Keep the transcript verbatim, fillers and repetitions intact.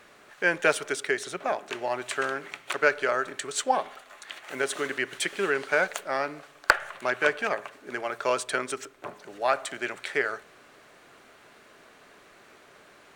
And that's what this case is about. They want to turn our backyard into a swamp. And that's going to be a particular impact on my backyard. And they want to cause tons of, th- they want to, they don't care.